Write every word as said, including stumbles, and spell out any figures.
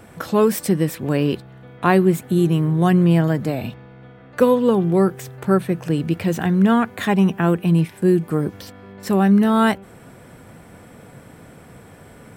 close to this weight, I was eating one meal a day. Gola works perfectly because I'm not cutting out any food groups, so I'm not